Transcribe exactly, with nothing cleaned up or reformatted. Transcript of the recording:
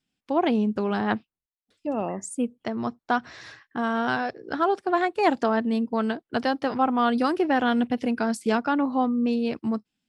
Poriin tulee Joo. sitten, mutta äh, haluatko vähän kertoa, että niin kun, no te olette varmaan jonkin verran Petrin kanssa jakanut hommia, mutta